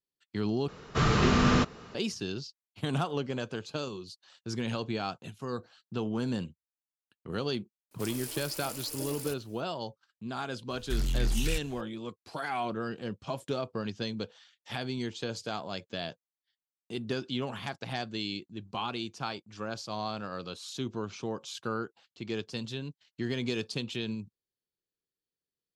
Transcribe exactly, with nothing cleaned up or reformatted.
You're looking at faces. You're not looking at their toes. Is going to help you out. And for the women, really putting your chest out just a little bit as well. Not as much as, as men where you look proud or and puffed up or anything, but having your chest out like that. It does. You don't have to have the, the body tight dress on or the super short skirt to get attention. You're going to get attention